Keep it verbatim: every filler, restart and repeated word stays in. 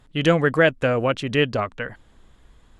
You don't regret, though, what you did, Doctor?